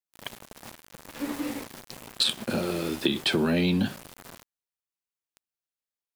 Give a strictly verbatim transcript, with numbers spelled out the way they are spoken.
uh, the terrain